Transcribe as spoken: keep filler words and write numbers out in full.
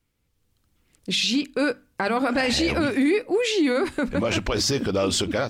J E. Alors, ben, J E U ou J E. Et moi, je pensais que dans ce cas,